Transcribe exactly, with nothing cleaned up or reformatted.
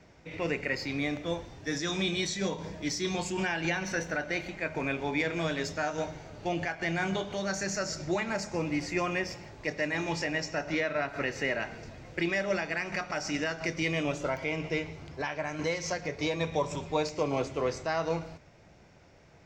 de crecimiento. Desde un inicio hicimos una alianza estratégica con el gobierno del estado, concatenando todas esas buenas condiciones que tenemos en esta tierra fresera. Primero, la gran capacidad que tiene nuestra gente, la grandeza que tiene, por supuesto, nuestro estado,